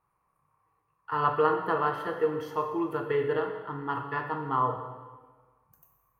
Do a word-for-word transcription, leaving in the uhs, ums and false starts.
A la planta baixa té un sòcol de pedra emmarcat amb maó.